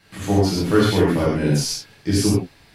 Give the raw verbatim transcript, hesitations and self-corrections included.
performance in the first forty-five minutes is the